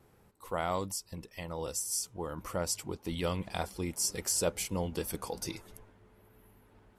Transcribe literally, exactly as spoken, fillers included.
Crowds and analysts were impressed with the young athlete's exceptional difficulty.